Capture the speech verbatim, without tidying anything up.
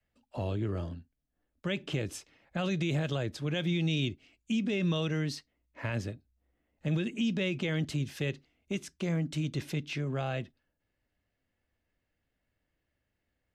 all your own. Brake kits, L E D headlights, whatever you need, eBay Motors has it. And with eBay Guaranteed Fit, it's guaranteed to fit your ride